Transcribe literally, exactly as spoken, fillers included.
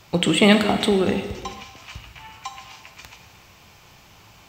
我主线就卡住了欸。